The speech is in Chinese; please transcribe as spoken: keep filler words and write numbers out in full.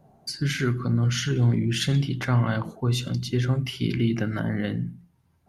此指可能适用于身体障碍或想节省体力的男人。